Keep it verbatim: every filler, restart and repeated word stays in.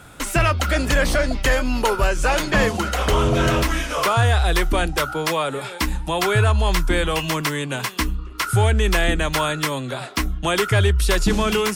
Baya alipanta powalo mwawela mwampelo munwina foni naena mwanyonga mwalika lipsha chimolu